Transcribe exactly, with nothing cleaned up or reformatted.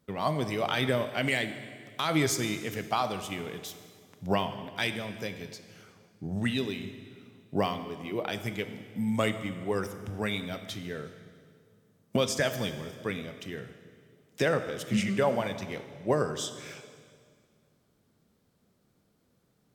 wrong with you. I don't, I mean, I obviously, if it bothers you, it's wrong. I don't think it's really wrong with you. I think it might be worth bringing up to your, well, it's definitely worth bringing up to your therapist because mm-hmm. you don't want it to get worse.